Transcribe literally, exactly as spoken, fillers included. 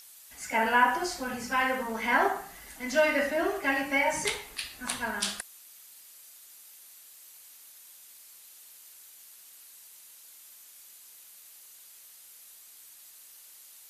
Scarlatos for his valuable help. Enjoy the film. Καλή θέαση. Να είστε καλά.